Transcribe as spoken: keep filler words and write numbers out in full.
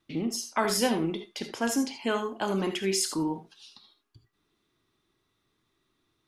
Students are zoned to Pleasant Hill Elementary School.